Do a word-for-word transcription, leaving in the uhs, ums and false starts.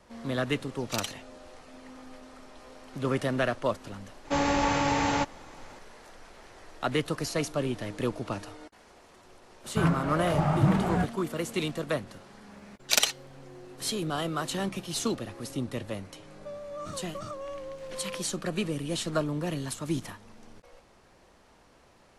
Me l'ha detto tuo padre. Dovete andare a Portland. Ha detto che sei sparita e preoccupato. Sì, ma non è il motivo per cui faresti l'intervento. Sì, ma Emma, c'è anche chi supera questi interventi. C'è... c'è chi sopravvive e riesce ad allungare la sua vita.